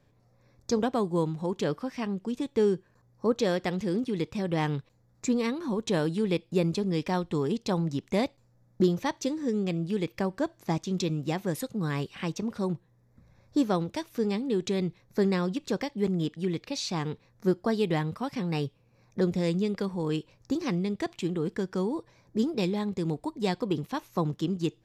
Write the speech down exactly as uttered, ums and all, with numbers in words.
Trong đó bao gồm hỗ trợ khó khăn quý thứ tư, hỗ trợ tặng thưởng du lịch theo đoàn, chuyên án hỗ trợ du lịch dành cho người cao tuổi trong dịp Tết, biện pháp chấn hưng ngành du lịch cao cấp và chương trình giả vờ xuất ngoại hai chấm không. Hy vọng các phương án nêu trên phần nào giúp cho các doanh nghiệp du lịch khách sạn vượt qua giai đoạn khó khăn này, đồng thời nhân cơ hội tiến hành nâng cấp chuyển đổi cơ cấu, biến Đài Loan từ một quốc gia có biện pháp phòng kiểm dịch